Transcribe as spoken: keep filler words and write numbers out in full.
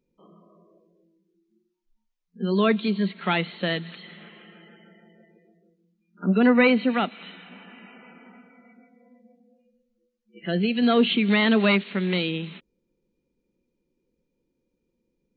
The Lord Jesus Christ said, I'm going to raise her up. Because even though she ran away from me,